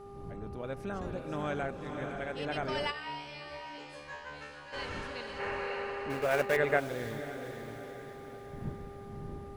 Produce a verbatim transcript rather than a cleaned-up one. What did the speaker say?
Aizu tu bat de flaure, no, la gatilla la cabeza. Nicolás le pega el gangreno.